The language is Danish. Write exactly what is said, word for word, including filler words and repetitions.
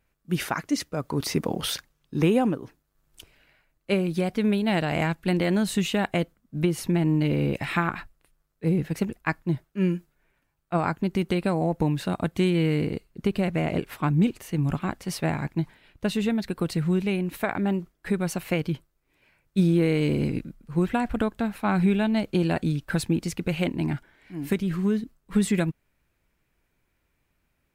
vi faktisk bør gå til vores læger med? Øh, ja, det mener jeg, der er. Blandt andet synes jeg, at hvis man øh, har øh, for eksempel akne, mm. og akne det dækker over bumser, og det, det kan være alt fra mild til moderat til svær akne, der synes jeg, man skal gå til hudlægen, før man køber sig fattig i øh, hudplejeprodukter fra hylderne eller i kosmetiske behandlinger. Mm. Fordi hud, hudsygdom